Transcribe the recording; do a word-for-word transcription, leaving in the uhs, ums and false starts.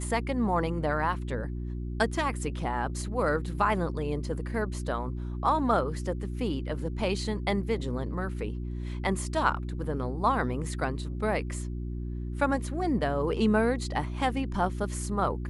second morning thereafter, a taxicab swerved violently into the curbstone almost at the feet of the patient and vigilant Murphy, and stopped with an alarming scrunch of brakes. From its window emerged a heavy puff of smoke,